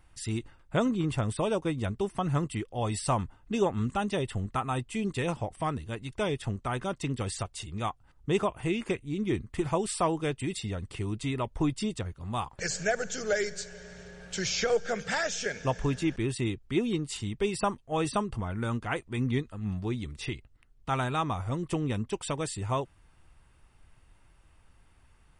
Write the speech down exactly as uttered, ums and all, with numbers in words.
時，響現場所有嘅人都分享住愛心，呢個唔單止係從達賴尊者學翻嚟嘅，亦都係從大家正在實踐噶。美國喜劇演員脫口秀嘅主持人喬治洛佩茲就係咁話。It's never too late to show compassion. 洛佩茲表示，表現慈悲心、愛心同埋諒解永遠唔會延遲。達賴喇嘛響眾人祝壽嘅時候，